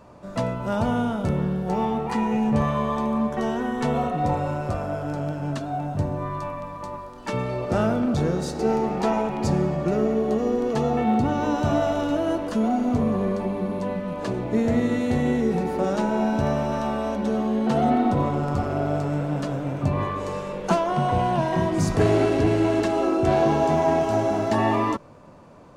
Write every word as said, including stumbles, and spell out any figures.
I'm walking on cloud nine. I'm just about to blow my cool if I don't unwind. I'm spinning around.